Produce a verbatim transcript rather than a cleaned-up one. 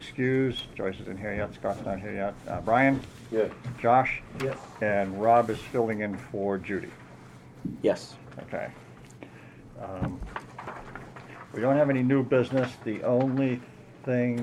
Excuse, Joyce isn't here yet, Scott's not here yet. Uh, Brian? Yes. Josh? Yes. And Rob is filling in for Judy? Yes. Okay. Um, we don't have any new business. The only thing